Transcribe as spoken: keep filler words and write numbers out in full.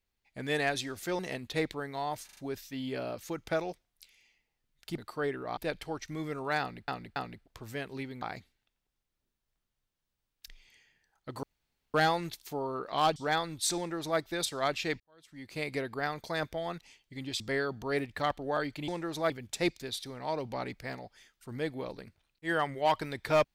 And then as you're filling and tapering off with the uh, foot pedal, keep a crater off. That torch moving around to, to prevent leaving eye. A ground for odd round cylinders like this, or odd-shaped parts where you can't get a ground clamp on, you can just bare braided copper wire. You can cylinders like even tape this to an auto body panel for M I G welding. Here I'm walking the cup